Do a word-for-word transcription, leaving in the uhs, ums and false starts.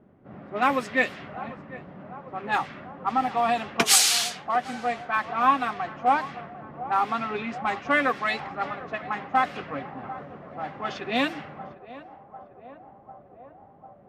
So that was good. That was good. So now, I'm going to go ahead and put my parking brake back on on my truck. Now I'm going to release my trailer brake because I'm going to check my tractor brake now. So I push it in.